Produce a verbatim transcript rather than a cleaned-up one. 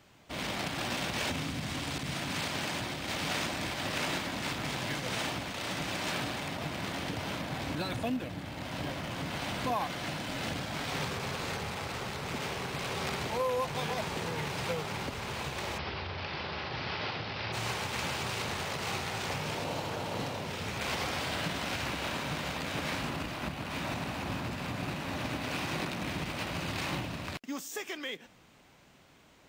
Is that a thunder? Yeah. Fuck. Oh, oh, oh, oh. You sicken me!